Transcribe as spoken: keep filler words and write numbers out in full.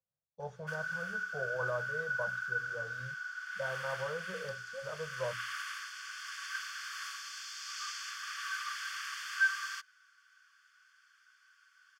عفونت‌های فوق‌العاده باکتریایی در موارد ابتلا به ذات